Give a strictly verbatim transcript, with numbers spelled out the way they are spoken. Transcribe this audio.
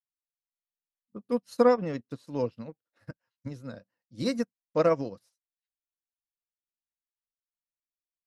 Ну, тут сравнивать-то сложно. Вот, не знаю, едет паровоз.